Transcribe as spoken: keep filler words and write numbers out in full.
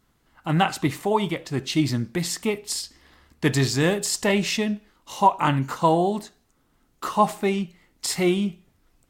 And that's before you get to the cheese and biscuits, the dessert station, hot and cold, coffee, tea,